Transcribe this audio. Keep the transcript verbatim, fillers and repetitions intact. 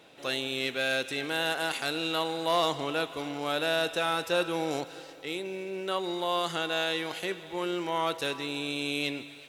طيبات ما أحل الله لكم ولا تعتدوا إن الله لا يحب المعتدين